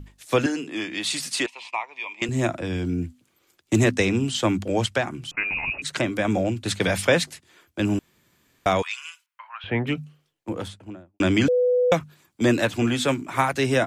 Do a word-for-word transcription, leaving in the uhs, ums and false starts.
Forleden, øh, sidste tirsdag, snakkede vi om hende her, øh, hende her dame, som bruger sperm. Creme hver morgen. Det skal være friskt, men hun er jo ingen. Hun er single. Hun er, hun er, hun er mild, men at hun ligesom har det her